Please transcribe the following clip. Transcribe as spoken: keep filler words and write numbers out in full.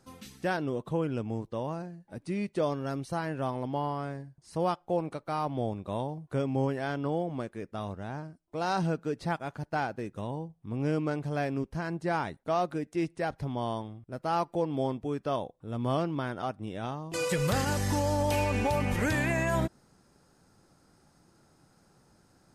cha nụ khôi là mù tối chứ tròn làm sai rong là mòi xóa côn ca cao mồn có cỡ mồi à nô mày cỡ tàu ra lá hơi cỡ chắc à khát tạ tới có mà ngư mang khai nụ than chạy có cỡ chi chạp thầm mong là tao côn mồn bùi tàu là mớn màn ọt nhỉ áo chẳng má côn mồn riêng